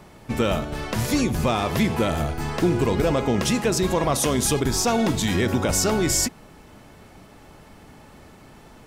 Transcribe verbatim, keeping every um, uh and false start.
Viva a Vida, um programa com dicas e informações sobre saúde, educação e ciência.